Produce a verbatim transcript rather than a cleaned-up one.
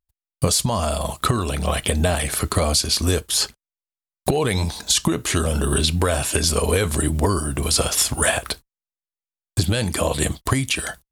a smile curling like a knife across his lips, quoting scripture under his breath as though every word was a threat. His men called him preacher,